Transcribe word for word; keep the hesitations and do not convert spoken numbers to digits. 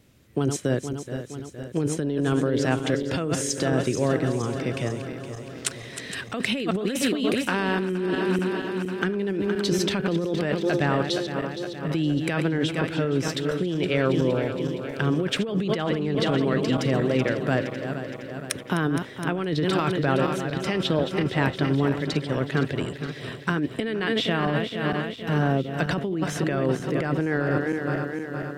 Once the once the new numbers after post uh, the Oregon law kick in. Okay, well this week um, I'm going to just talk a little bit about the governor's proposed clean air rule, um, which we'll be delving into in more detail later. But um, I wanted to talk about its potential impact on one particular company. Um, in a nutshell, uh, a couple weeks ago, the governor